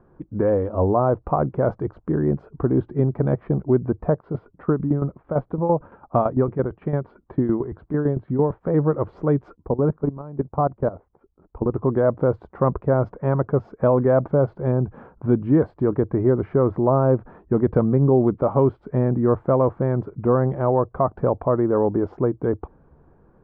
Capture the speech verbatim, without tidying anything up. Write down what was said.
Day, a live podcast experience produced in connection with the Texas Tribune Festival. Uh, you'll get a chance to experience your favorite of Slate's politically minded podcasts. Political Gabfest, Trumpcast, Amicus, L Gabfest, and The Gist. You'll get to hear the shows live. You'll get to mingle with the hosts and your fellow fans during our cocktail party. There will be a Slate Day